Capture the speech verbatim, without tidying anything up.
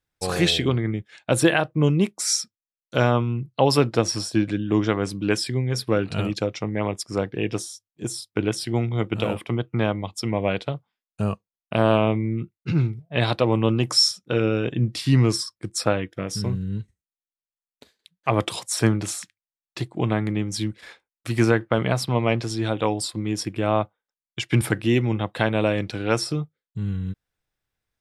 So oh. richtig unangenehm. Also er hat nur nix, ähm, außer dass es logischerweise Belästigung ist, weil Tanita ja. hat schon mehrmals gesagt, ey, das ist Belästigung, hör bitte ja. auf damit. Und er macht's immer weiter. Ja. Ähm, er hat aber noch nichts äh, Intimes gezeigt, weißt mhm. du? Aber trotzdem, das ist dick unangenehm. Sie, wie gesagt, beim ersten Mal meinte sie halt auch so mäßig, ja, ich bin vergeben und habe keinerlei Interesse. Mhm.